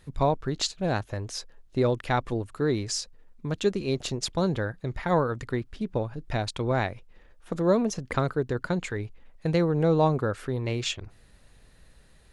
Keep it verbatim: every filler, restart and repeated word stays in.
When Paul preached at Athens, the old capital of Greece, much of the ancient splendor and power of the Greek people had passed away, for the Romans had conquered their country, and they were no longer a free nation.